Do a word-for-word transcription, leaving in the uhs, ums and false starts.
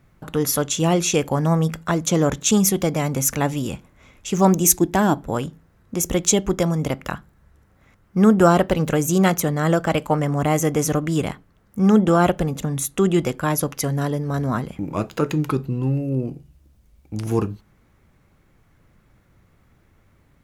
impactul social și economic al celor cinci sute de ani de sclavie și vom discuta apoi despre ce putem îndrepta. Nu doar printr-o zi națională care comemorează dezrobirea, nu doar printr-un studiu de caz opțional în manuale. Atâta timp cât nu vorbim